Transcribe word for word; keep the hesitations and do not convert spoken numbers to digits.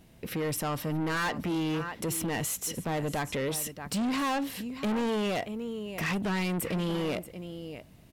for yourself and not be dismissed by the doctors. Do you have any any guidelines, any